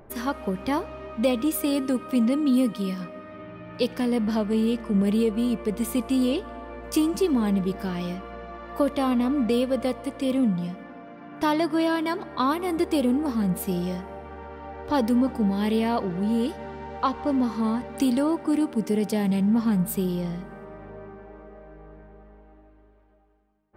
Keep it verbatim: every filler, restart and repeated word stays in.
සහ කොටා දැඩිසේ දුක් විඳ මිය ගියා. එකල භවයේ කුමරිය වී ඉපද සිටියේ චිංචි මානවිකාය. කොටා නම් දේවදත්ත තෙරුන්ය. තලගොයා නම් ආනන්ද තෙරුන් වහන්සේය. පදුම කුමාරයා වූයේ අප මහා තිලෝගුරු බුදුරජාණන් වහන්සේය.